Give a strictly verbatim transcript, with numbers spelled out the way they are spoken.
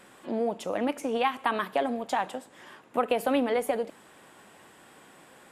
mucho. Él me exigía hasta más que a los muchachos, porque eso mismo, él decía, tú